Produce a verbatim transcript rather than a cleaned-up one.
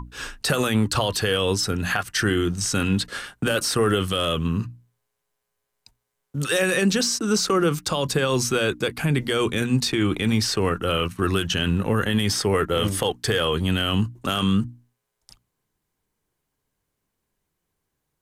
telling tall tales and half-truths and that sort of, um, and, and just the sort of tall tales that, that kind of go into any sort of religion or any sort of mm. folk tale, you know. Um,